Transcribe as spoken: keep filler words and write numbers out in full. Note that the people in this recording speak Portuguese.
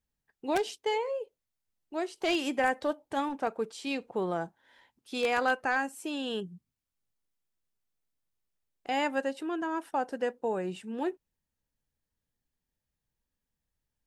Gostei, gostei. Hidratou tanto a cutícula que ela tá assim. É, vou até te mandar uma foto depois. Muito.